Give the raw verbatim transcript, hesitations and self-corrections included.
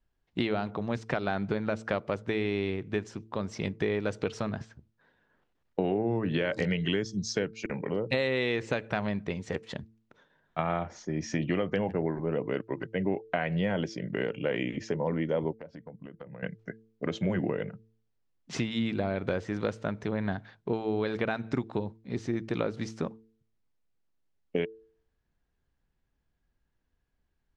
y van como escalando en las capas de, del subconsciente de las personas. Oh, ya, en inglés Inception, ¿verdad? Exactamente, Inception. Ah, sí, sí, yo la tengo que volver a ver porque tengo añales sin verla y se me ha olvidado casi completamente, pero es muy buena. Sí, la verdad sí es bastante buena. O El Gran Truco, ¿ese te lo has visto?